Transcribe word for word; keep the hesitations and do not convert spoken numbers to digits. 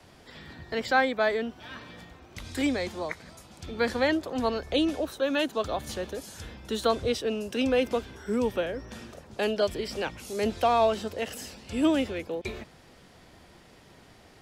En ik sta hier bij een drie meter bak. Ik ben gewend om van een één of twee meter bak af te zetten. Dus dan is een drie meter bak heel ver. En dat is, nou, mentaal is dat echt heel ingewikkeld.